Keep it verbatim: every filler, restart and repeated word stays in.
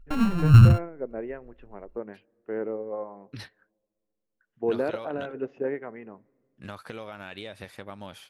bicicleta ganaría muchos maratones, pero No es que volar lo, a la no, velocidad que camino. no es que lo ganarías, es que vamos,